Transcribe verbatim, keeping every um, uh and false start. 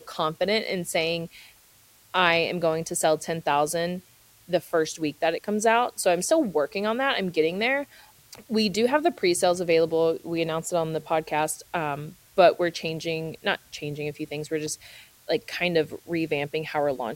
confident in saying I am going to sell ten thousand the first week that it comes out. So I'm still working on that. I'm getting there. We do have the pre-sales available. We announced it on the podcast, um, but we're changing, not changing a few things. We're just like kind of revamping how we're launching